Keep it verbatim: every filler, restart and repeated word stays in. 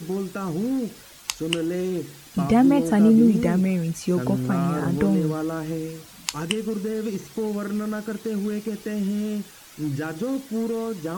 बोलता हूँ सुन ले ìdá mẹ́ta nínú ìdá mẹ́rin tí ọgọ́fà ní àádọ́rùn वाला है। आगे गुरुदेव इसको वर्णना करते हुए कहते हैं जाजो पूरो